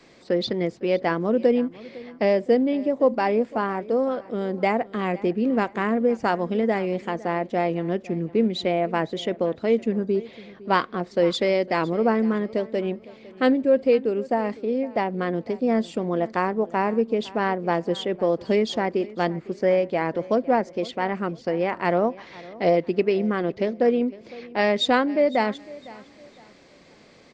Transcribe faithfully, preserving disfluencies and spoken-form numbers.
افزایش نسبی دما رو داریم. ضمن اینکه خب برای فردا در اردبیل و غرب سواحل دریای خزر جریانات جنوبی میشه، وزش بادهای جنوبی و افزایش دما رو برای مناطق داریم. همینطور طی دو روز اخیر در مناطقی از شمال غرب و غرب کشور وزش بادهای شدید و نفوذ گرد و خاک رو از کشور همسایه عراق دیگه به این مناطق داریم. شنبه در